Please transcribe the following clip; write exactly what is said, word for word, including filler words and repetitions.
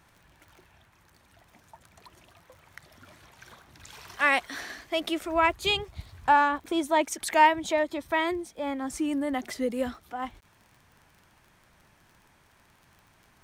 Alright, thank you for watching. Uh, please like, subscribe, and share with your friends, and I'll see you in the next video. Bye.